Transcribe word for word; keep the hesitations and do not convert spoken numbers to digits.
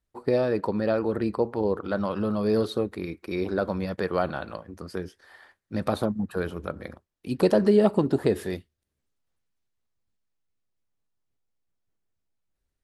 búsqueda de comer algo rico por la no- lo novedoso que, que es la comida peruana, ¿no? Entonces, me pasa mucho eso también. ¿Y qué tal te llevas con tu jefe?